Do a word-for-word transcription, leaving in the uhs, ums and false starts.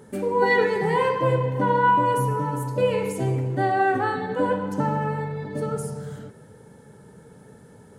Where the Pipparis rust, if sick there and at times